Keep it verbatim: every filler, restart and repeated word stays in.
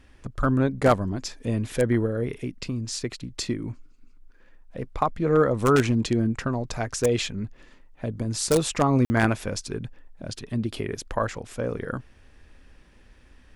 the permanent government in February eighteen sixty-two. A popular aversion to internal taxation had been so strongly manifested as to indicate its partial failure.